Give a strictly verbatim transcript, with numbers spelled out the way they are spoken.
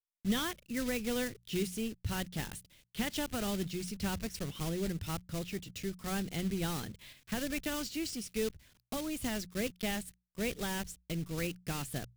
Not your regular Juicy podcast. Catch up on all the juicy topics from Hollywood and pop culture to true crime and beyond. Heather McDonald's Juicy Scoop always has great guests, great laughs, and great gossip.